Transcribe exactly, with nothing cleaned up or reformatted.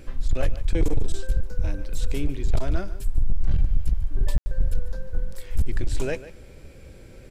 select Tools and Scheme Designer. You can select